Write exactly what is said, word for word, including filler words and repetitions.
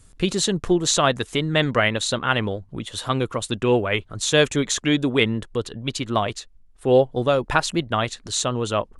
Peterson pulled aside the thin membrane of some animal which was hung across the doorway and served to exclude the wind but admitted light, for, although past midnight, the sun was up.